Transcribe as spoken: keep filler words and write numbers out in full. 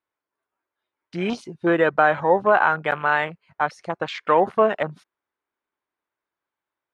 Dies wurde bei Hoover allgemein als Katastrophe empfunden.